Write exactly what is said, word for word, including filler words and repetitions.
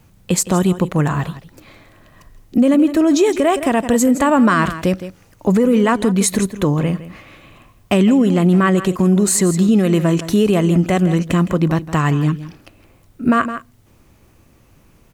e storie popolari. Nella mitologia greca rappresentava Marte, ovvero il lato distruttore. È lui l'animale che condusse Odino e le Valchirie all'interno del campo di battaglia. Ma